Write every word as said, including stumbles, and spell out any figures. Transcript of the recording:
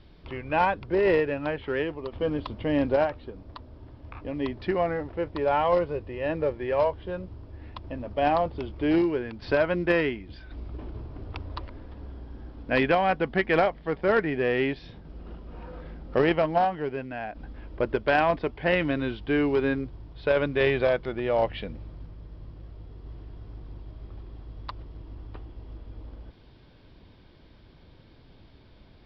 Do not bid unless you're able to finish the transaction. You'll need two hundred fifty dollars at the end of the auction, and the balance is due within seven days. Now you don't have to pick it up for thirty days or even longer than that, but the balance of payment is due within seven days after the auction.